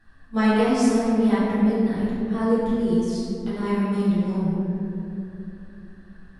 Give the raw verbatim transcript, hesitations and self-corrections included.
My guest left me after midnight, highly pleased, and I remained alone.